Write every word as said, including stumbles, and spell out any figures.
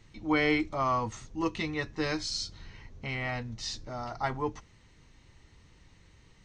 way of looking at this, and uh, I will